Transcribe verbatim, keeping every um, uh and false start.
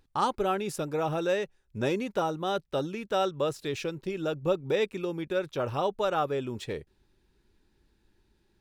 આ પ્રાણી સંગ્રહાલય નૈનીતાલમાં તલ્લીતાલ બસ સ્ટેશનથી લગભગ બે કિલોમીટર ચઢાવ પર આવેલું છે.